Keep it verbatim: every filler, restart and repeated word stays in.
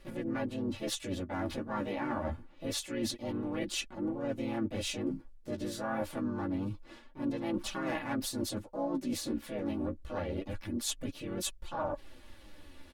I've imagined histories about it by the hour, histories in which unworthy ambition, the desire for money, and an entire absence of all decent feeling would play a conspicuous part.